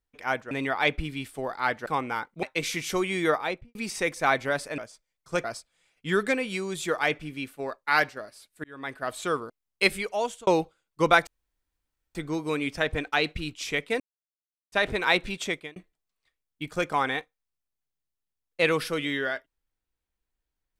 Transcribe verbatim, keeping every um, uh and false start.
address, and then your I P v four address. Click on that. It should show you your I P v six address and click this. You're going to use your I P v four address for your Minecraft server. If you also go back to Google and you type in I P chicken, type in I P chicken, you click on it, it'll show you your